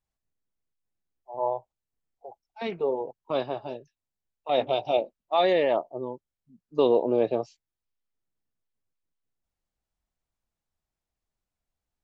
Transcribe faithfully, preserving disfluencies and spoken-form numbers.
ああ、北海道。はいはいはい。はいはいはい。あ、いやいや、あの、どうぞお願いします。